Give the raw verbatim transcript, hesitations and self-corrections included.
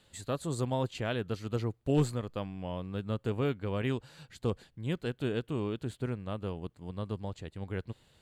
ситуацию замолчали. Даже, даже Познер там на, на ТВ говорил, что нет, эту, эту, эту историю надо, вот, надо молчать. Ему говорят, ну,